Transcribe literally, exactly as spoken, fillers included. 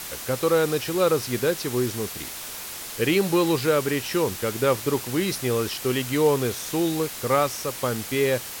которая начала разъедать его изнутри. Рим был уже обречен, когда вдруг выяснилось, что легионы Суллы, Краса, Помпея